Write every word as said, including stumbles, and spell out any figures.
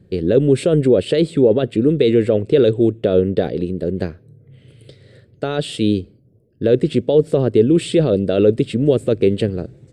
lỡ mua son rùa say chùa mà chữ luôn bề rồi rong thế lỡ hù trơn đại liền tận ta ta xì lỡ thì chỉ bao giờ thì lúc xí hận đỡ lỡ thì chỉ mua sao kiến chẳng lỡ